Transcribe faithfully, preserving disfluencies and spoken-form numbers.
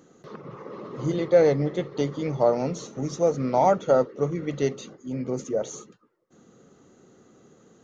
He later admitted taking hormones, which was not prohibited in those years.